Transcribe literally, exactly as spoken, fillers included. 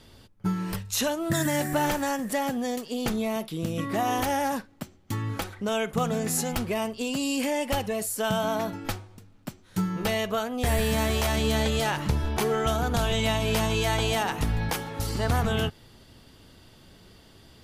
첫눈에 반한다는 이야기가 널 보는 순간 이해가 됐어. 매번 야야야야야 불러 널 야야야야 내 맘을